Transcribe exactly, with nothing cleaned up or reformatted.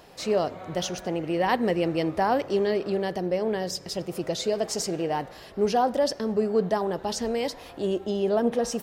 de sostenibilitat mediambiental i, una, i una, també una certificació d'accessibilitat. Nosaltres hem volgut dar una passa més i, i l'hem classificat